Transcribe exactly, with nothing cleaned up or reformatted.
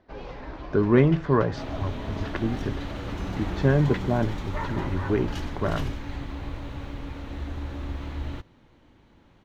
The rainforest was depleted. He turned the planet into a waste ground.